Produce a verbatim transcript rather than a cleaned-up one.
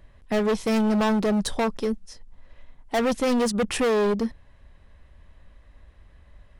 Everything among them talketh, everything is betrayed.